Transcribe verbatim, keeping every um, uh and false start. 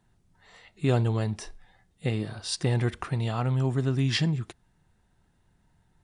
He underwent a uh, standard craniotomy over the lesion. You